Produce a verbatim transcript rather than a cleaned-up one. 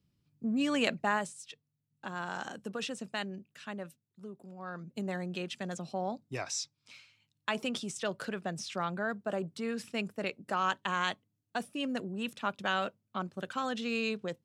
really at best, uh, the Bushes have been kind of lukewarm in their engagement as a whole. Yes. I think he still could have been stronger, but I do think that it got at a theme that we've talked about on Politicology with